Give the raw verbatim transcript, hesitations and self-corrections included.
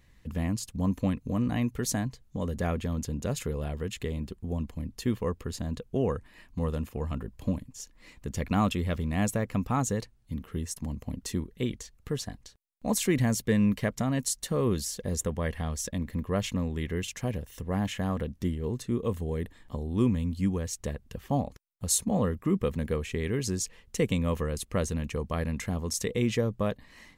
advanced one point one nine percent, while the Dow Jones Industrial Average gained one point two four percent, or more than four hundred points. The technology-heavy NASDAQ Composite increased one point two eight percent. Wall Street has been kept on its toes as the White House and congressional leaders try to thrash out a deal to avoid a looming U S debt default. A smaller group of negotiators is taking over as President Joe Biden travels to Asia, but